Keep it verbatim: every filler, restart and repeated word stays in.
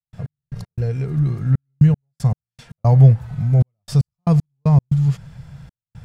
le, le, le mur d'enceinte. Alors bon, bon ça sera à vous de voir, à vous de vous faire